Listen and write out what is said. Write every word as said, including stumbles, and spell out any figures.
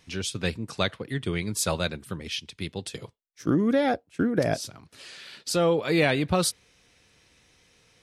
so they can collect what you're doing and sell that information to people too. True that. True that. So, so yeah, you post